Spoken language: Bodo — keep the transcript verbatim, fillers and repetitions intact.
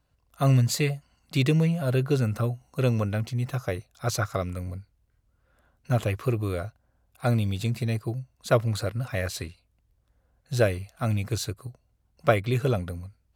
आं मोनसे दिदोमै आरो गोजोनथाव रोंमोनदांथिनि थाखाय आसा खालामदोंमोन, नाथाय फोरबोआ आंनि मिजिंथिनायखौ जाफुंसारनो हायासै, जाय आंनि गोसोखौ बायग्लिहोलांदोंमोन।